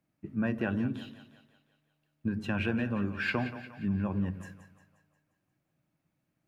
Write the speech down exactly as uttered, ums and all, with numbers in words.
Maeterlinck ne tient jamais dans le champ d'une lorgnette.